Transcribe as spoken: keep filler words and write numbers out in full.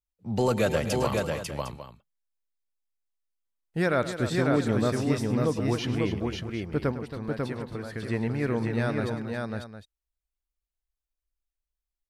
Благодать, благодать вам. Я рад, что сегодня у нас есть немного больше времени, потому что на тему происхождения мира у меня...